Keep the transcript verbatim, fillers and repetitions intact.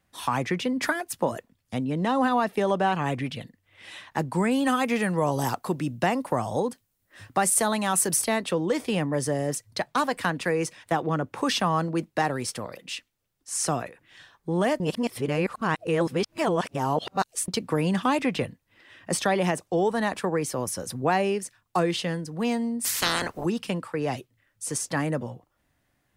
hydrogen transport. And you know how I feel about hydrogen. A green hydrogen rollout could be bankrolled by selling our substantial lithium reserves to other countries that want to push on with battery storage. So, let's get to green hydrogen. Australia has all the natural resources, waves, oceans, wind, sun. We can create sustainable